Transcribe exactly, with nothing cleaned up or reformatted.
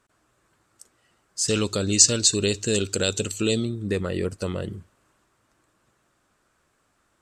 Se localiza al sureste del cráter Fleming, de mayor tamaño.